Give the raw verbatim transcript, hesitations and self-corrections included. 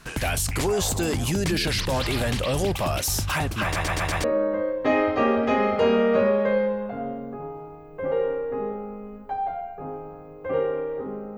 Das größte jüdische Sportevent Europas. Halbmarathon.